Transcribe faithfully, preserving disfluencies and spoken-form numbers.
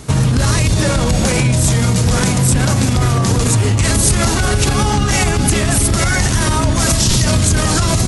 Light the way to bright tomorrows. Answer our call in desperate hours. Shelter our